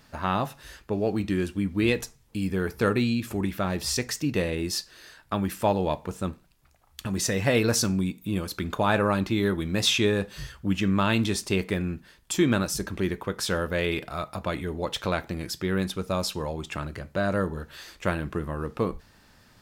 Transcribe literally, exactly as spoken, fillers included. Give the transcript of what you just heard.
have. But what we do is we wait either thirty, forty-five, sixty days and we follow up with them. And we say, hey, listen, we, you know, it's been quiet around here. We miss you. Would you mind just taking two minutes to complete a quick survey uh, about your watch collecting experience with us? We're always trying to get better. We're trying to improve our report.